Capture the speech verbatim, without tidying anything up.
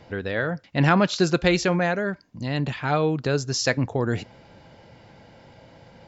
there. And how much does the peso matter? And how does the second quarter